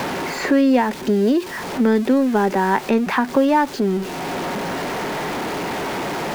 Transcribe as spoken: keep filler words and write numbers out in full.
sukiyaki, medu vada, and takoyaki.